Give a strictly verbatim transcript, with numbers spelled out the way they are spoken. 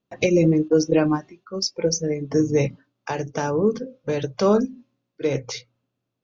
elementos dramáticos procedentes de Artaud, Bertolt Brecht.